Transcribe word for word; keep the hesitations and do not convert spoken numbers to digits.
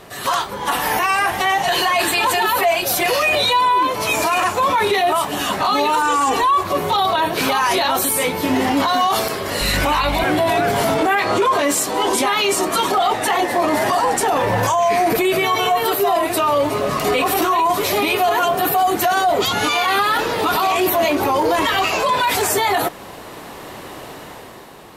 Lijkt dit een feestje? Ja, kom maar, Jut. Oh, je was in slaap gevallen. Ja, ik was een beetje moe. Oh, nou, wat leuk. Maar jongens, volgens ja. mij is het toch wel ook tijd voor een foto. Oh, wie wil er op de foto? Ik vroeg, wie wil er op de foto? Ja. Mag je één voor één komen? Nou, kom maar gezellig.